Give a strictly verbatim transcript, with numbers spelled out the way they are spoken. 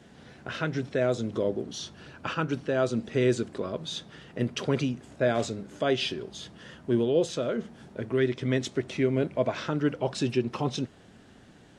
one hundred thousand goggles, one hundred thousand pairs of gloves and twenty thousand face shields. We will also agree to commence procurement of one hundred oxygen concentrators.